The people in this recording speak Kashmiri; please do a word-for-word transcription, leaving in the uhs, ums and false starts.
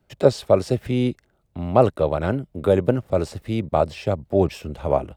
چھُ تس فلسفی ملکہ ونان غٲلبن فلسفی بادشاہ بھوج سُند حوالہٕ۔